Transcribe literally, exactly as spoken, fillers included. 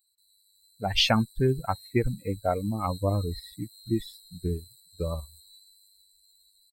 La chanteuse affirme également avoir reçu plus de d'or.